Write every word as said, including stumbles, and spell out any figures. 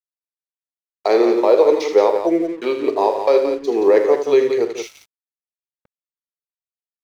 Einen weiteren Schwerpunkt bilden Arbeiten zum Record Linkage.